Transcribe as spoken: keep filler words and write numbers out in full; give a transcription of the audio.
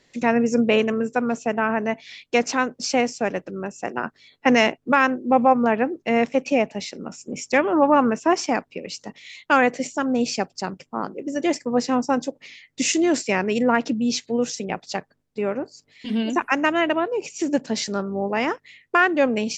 Çünkü hani bizim beynimizde mesela hani geçen şey söyledim mesela. Hani ben babamların e, Fethiye'ye taşınmasını istiyorum ama babam mesela şey yapıyor işte. "Ya oraya taşısam ne iş yapacağım ki falan diyor. Biz de diyoruz ki babacığım sen çok düşünüyorsun yani illaki bir iş bulursun yapacak diyoruz. Hı hı. Mesela annemler de bana diyor ki siz de taşının Muğla'ya. Ben diyorum ne iş